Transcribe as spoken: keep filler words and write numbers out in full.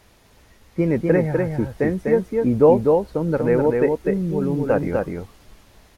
Tiene tres asistencias y dos son de rebote involuntario.